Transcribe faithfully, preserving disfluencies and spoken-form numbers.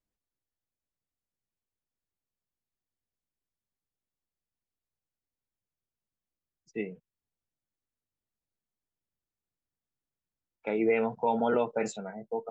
Sí, que ahí vemos cómo los personajes poco